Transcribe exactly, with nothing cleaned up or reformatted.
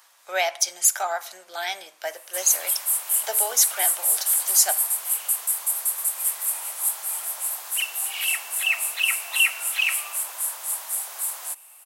Wrapped in a scarf and blinded by the blizzard, the boy scrambled for the sub.